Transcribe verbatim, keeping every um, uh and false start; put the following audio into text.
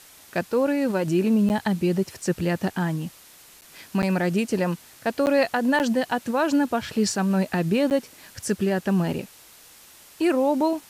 которые водили меня обедать в цыплята Ани. Моим родителям, которые однажды отважно пошли со мной обедать в цыплята Мэри. И Робл,